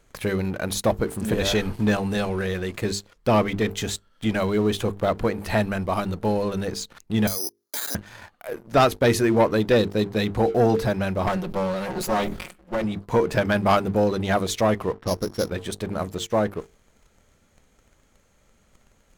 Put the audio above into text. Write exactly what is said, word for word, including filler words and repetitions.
through and, and stop it from finishing yeah. nil-nil, really, because Derby did just, you know, we always talk about putting ten men behind the ball, and it's, you know, that's basically what they did. They they put all ten men behind the ball, and it was like, when you put ten men behind the ball and you have a striker up top, except they just didn't have the striker up.